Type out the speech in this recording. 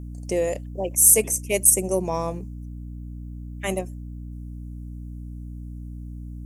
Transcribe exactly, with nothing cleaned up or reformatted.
do it. Like, six kids, single mom, kind of